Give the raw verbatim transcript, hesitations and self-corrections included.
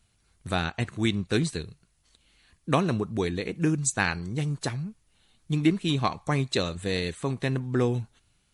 và Edwin tới dự. Đó là một buổi lễ đơn giản, nhanh chóng. Nhưng đến khi họ quay trở về Fontainebleau,